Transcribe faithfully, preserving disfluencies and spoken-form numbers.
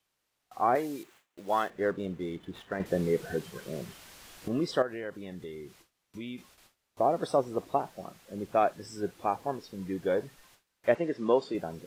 I want Airbnb to strengthen neighborhoods we're in. When we started Airbnb, we thought of ourselves as a platform, and we thought this is a platform that's going to do good. I think it's mostly done good.